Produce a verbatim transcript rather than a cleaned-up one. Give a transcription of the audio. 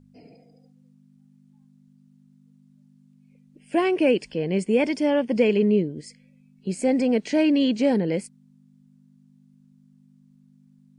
Frank Aitken is the editor of the Daily News. He's sending a trainee journalist